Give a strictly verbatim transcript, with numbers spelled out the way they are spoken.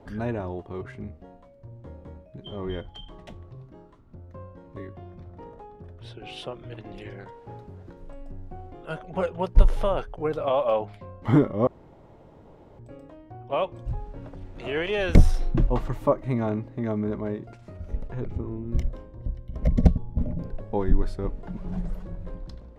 Night Owl potion. Oh yeah. Leave. So there's something in here. Uh, what? What the fuck? Where the? Uh oh. Well, here he is. Oh, for fuck! Hang on, hang on a minute. My headphone. Oi, what's up?